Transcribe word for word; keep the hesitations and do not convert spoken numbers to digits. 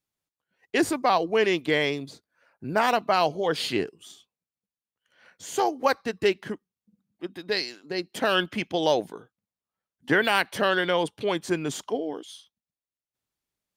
It's about winning games, not about horseshoes. So what did they they they turn people over? They're not turning those points into scores.